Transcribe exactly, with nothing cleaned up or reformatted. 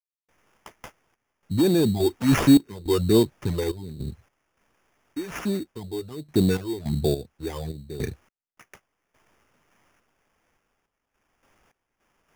Gịnị bụ isi obodo Cameroon? Isi obodo Cameroon bụ Yaoundé.